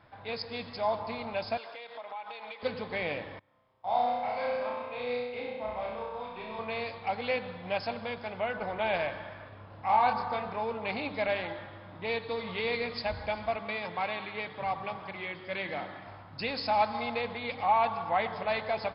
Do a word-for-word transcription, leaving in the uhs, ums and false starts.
इसकी चौथी नस्ल के परवाने निकल चुके हैं। और अगर हमने इन परवानों को जिन्होंने अगले नस्ल में कन्वर्ट होना है आज कंट्रोल नहीं करेंगे तो ये सितंबर में हमारे लिए प्रॉब्लम क्रिएट करेगा। जिस आदमी ने भी आज व्हाइट फ्लाई का